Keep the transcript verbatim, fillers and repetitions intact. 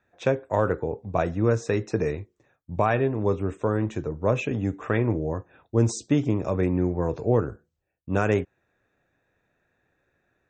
Check article by U S A Today, Biden was referring to the Russia-Ukraine war when speaking of a new world order, not a